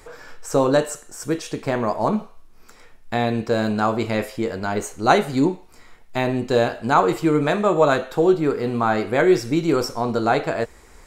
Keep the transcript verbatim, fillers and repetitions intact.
So let's switch the camera on, and uh, now we have here a nice live view. And uh, now if you remember what I told you in my various videos on the Leica,